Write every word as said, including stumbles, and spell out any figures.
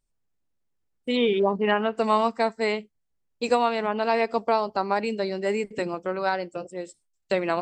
Sí, y al final nos tomamos café y como mi hermano le había comprado un tamarindo y un dedito en otro lugar, entonces terminamos